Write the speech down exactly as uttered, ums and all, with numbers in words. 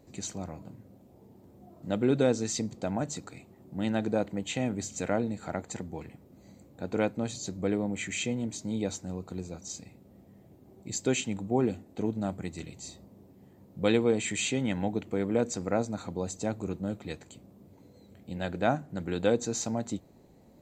кислородом. Наблюдая за симптоматикой, мы иногда отмечаем висцеральный характер боли, который относится к болевым ощущениям с неясной локализацией. Источник боли трудно определить. Болевые ощущения могут появляться в разных областях грудной клетки. Иногда наблюдаются соматические.